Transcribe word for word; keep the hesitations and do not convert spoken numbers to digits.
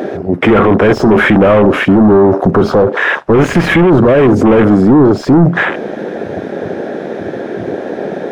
o que acontece no final do filme com o personagem. Mas esses filmes mais levezinhos, assim,